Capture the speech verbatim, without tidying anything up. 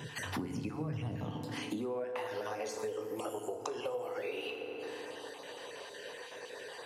With your help, your allies will know glory.